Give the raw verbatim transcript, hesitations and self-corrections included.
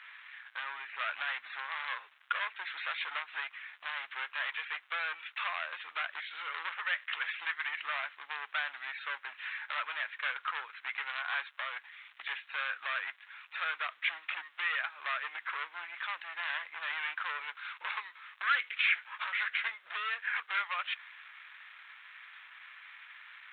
And all his like neighbours were, oh, Garfish was such a lovely neighbour, and that he just he burns tyres and that. He's just all reckless, living his life with all the band of his sobbing. And like when he had to go to court to be given an ASBO, he just uh, like he turned up drinking beer, like in the court. Well, you can't do that, you know. You're in court. Well, I'm rich. I should drink beer wherever I.